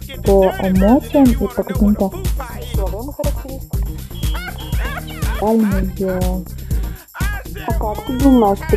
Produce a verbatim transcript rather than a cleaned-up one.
по эмоциям и по каким-то силовым характеристикам. Далее, а как ты думаешь,